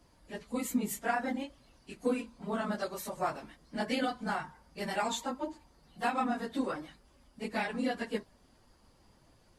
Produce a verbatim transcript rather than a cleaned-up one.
пред кои сме исправени и кои мораме да го совладаме. На денот на Генералштабот даваме ветување дека армијата ќе